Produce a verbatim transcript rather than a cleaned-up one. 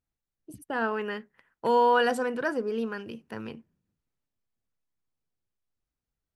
Esa estaba buena. O Las aventuras de Billy y Mandy también.